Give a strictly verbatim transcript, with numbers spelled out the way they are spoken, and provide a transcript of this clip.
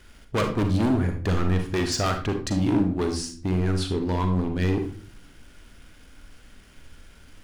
What would you have done if they socked it to you, was the answer Longley made.